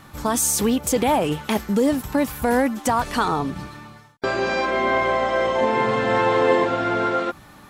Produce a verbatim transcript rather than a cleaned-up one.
Plus suite today at live preferred dot com.